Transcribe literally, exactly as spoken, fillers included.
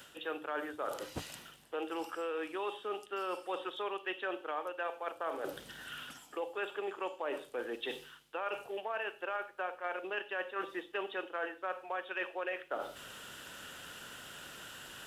centralizate. Pentru că eu sunt posesorul de centrală de apartament. Locuiesc în micro paisprezece. Dar cu mare drag, dacă ar merge acel sistem centralizat, m-aș reconecta.